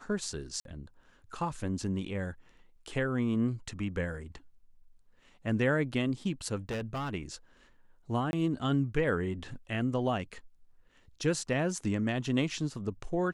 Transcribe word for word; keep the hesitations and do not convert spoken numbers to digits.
hearses and coffins in the air, carrying to be buried. And there again heaps of dead bodies, lying unburied, and the like, just as the imaginations of the poor